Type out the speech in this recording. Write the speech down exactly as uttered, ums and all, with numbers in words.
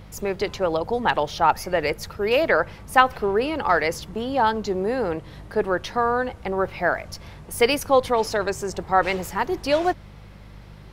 moved it to a local metal shop so that its creator, South Korean artist Bi Young Daemun, could return and repair it. The city's Cultural Services Department has had to deal with